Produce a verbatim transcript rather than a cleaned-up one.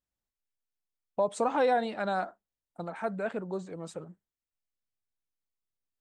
هو بصراحة يعني أنا أنا لحد آخر جزء مثلا